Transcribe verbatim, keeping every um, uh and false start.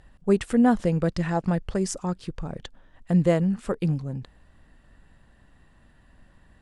wait for nothing but to have my place occupied, and then for England.